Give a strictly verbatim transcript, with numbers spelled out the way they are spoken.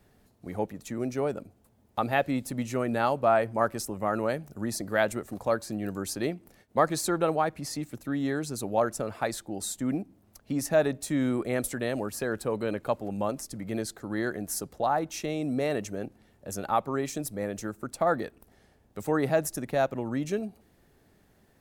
We hope that you enjoy them. I'm happy to be joined now by Marcus Lavarnway, a recent graduate from Clarkson University. Marcus served on Y P C for three years as a Watertown High School student. He's headed to Amsterdam or Saratoga in a couple of months to begin his career in supply chain management as an operations manager for Target. Before he heads to the Capital Region,